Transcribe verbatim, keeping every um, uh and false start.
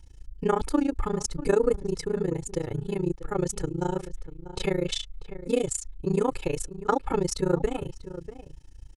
Not will you promise to go with me to a minister and hear me promise to love, cherish, yes, in your case, I'll promise to obey.